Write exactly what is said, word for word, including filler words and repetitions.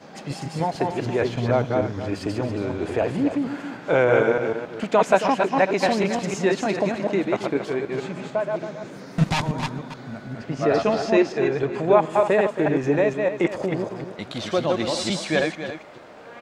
explicitement cette filiation-là que nous essayons de, de faire vivre, euh, tout en sachant que la question de l'explicitation est compliquée, parce que euh, il ne suffit pas de... L'explicitation, c'est euh, de pouvoir faire que les élèves éprouvent. Et qu'ils soient dans des situations